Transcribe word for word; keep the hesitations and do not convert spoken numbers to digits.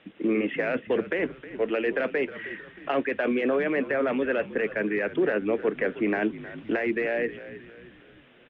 iniciadas por P, por la letra P, aunque también obviamente hablamos de las precandidaturas, ¿no? Porque al final la idea es